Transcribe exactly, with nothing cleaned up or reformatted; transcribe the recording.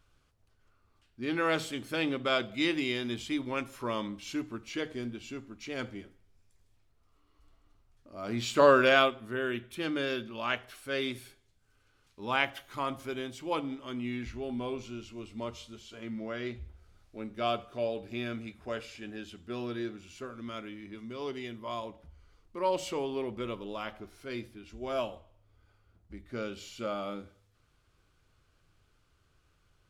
The interesting thing about Gideon is he went from super chicken to super champion. Uh, he started out very timid, lacked faith, lacked confidence. Wasn't unusual. Moses was much the same way. When God called him, he questioned his ability. There was a certain amount of humility involved, but also a little bit of a lack of faith as well, because uh,